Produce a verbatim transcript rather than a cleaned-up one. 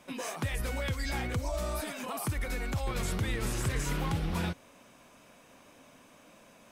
That's the way we like the wood. I'm sicker than an oil spill. She said she won't, but I